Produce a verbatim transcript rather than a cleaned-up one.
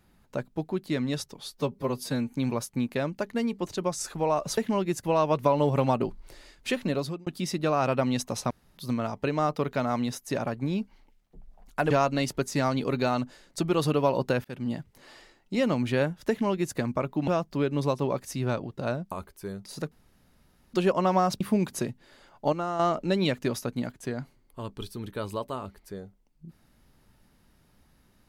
tak pokud je město stoprocentním vlastníkem, tak není potřeba schvolá, technologicky volávat valnou hromadu. Všechny rozhodnutí si dělá rada města sama, to znamená primátorka, náměstci a radní, a žádný speciální orgán, co by rozhodoval o té firmě. Jenomže v technologickém parku má tu jednu zlatou akcí V U T, akcie. To se tak, protože ona má svou funkci. Ona není jak ty ostatní akcie. Ale proč tomu říká zlatá akcie?